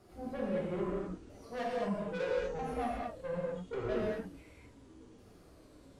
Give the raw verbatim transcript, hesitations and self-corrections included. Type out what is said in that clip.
soixante-douze, soixante-douze,